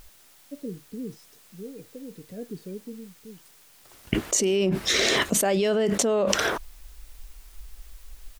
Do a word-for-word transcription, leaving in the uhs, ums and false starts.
Es un twist, ¿no? Es como que cada episodio tiene un twist. Sí, o sea, yo de hecho